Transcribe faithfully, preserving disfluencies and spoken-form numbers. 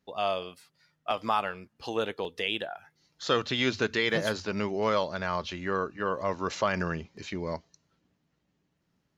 of of modern political data. So to use the data That's, as the new oil analogy, you're you're a refinery, if you will.